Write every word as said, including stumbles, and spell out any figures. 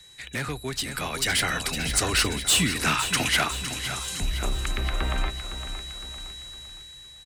联合国警告加沙儿童遭受巨大创伤。